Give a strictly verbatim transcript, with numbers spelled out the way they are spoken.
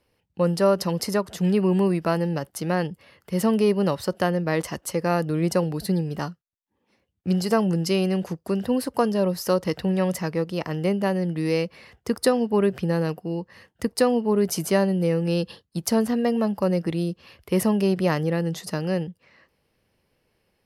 먼저 정치적 중립 의무 위반은 맞지만 대선 개입은 없었다는 말 자체가 논리적 모순입니다. 민주당 문재인은 국군 통수권자로서 대통령 자격이 안 된다는 류의 특정 후보를 비난하고 특정 후보를 지지하는 내용의 이천삼백만 건의 글이 대선 개입이 아니라는 주장은